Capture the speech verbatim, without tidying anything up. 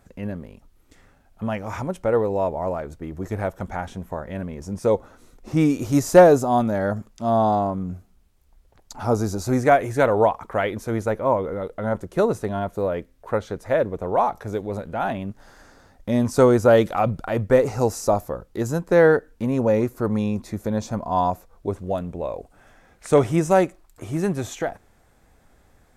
enemy. I'm like, oh, how much better would a lot of our lives be if we could have compassion for our enemies? And so he he says on there, um, how's this? So he's got he's got a rock, right? And so he's like, oh, I'm gonna have to kill this thing. I have to like crush its head with a rock because it wasn't dying. And so he's like, I, I bet he'll suffer. Isn't there any way for me to finish him off with one blow? So he's like, he's in distress.